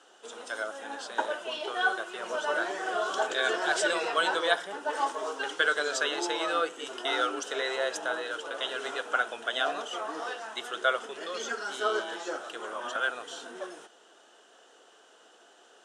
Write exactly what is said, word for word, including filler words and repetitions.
He hecho muchas grabaciones juntos de lo que hacíamos por ahí. Eh, ha sido un bonito viaje, espero que os hayáis seguido y que os guste la idea esta de los pequeños vídeos para acompañarnos, disfrutarlos juntos y que volvamos a vernos.